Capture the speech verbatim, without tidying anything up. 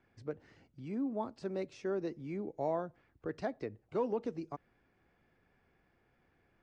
But you want to make sure that you are protected. Go look at the